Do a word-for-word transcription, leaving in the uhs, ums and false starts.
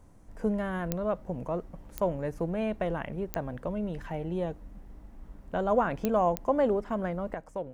คืองานแล้วแบบผมก็ส่งเรซูเม่ไปหลายที่แต่มันก็ไม่มีใครเรียกแล้วระหว่างที่รอก็ไม่รู้ทำอะไรนอกจากส่ง